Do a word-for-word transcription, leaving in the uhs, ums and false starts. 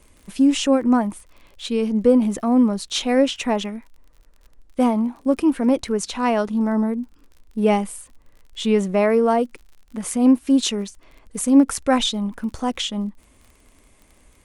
A few short months, she had been his own most cherished treasure. Then, looking from it to his child, he murmured, "Yes, she is very like, the same features, the same expression, complexion.